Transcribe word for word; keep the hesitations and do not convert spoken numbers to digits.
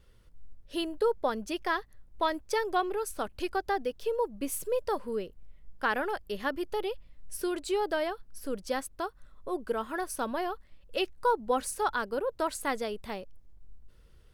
ହିନ୍ଦୁ ପଞ୍ଜିକା ପଞ୍ଚାଙ୍ଗମ୍‌ର ସଠିକତା ଦେଖି ମୁଁ ବିସ୍ମିତ ହୁଏ, କାରଣ ଏହା ଭିତରେ ସୂର୍ଯ୍ୟୋଦୟ, ସୂର୍ଯ୍ୟାସ୍ତ ଓ ଗ୍ରହଣ ସମୟ ଏକ ବର୍ଷ ଆଗରୁ ଦର୍ଶାଯାଇଥାଏ।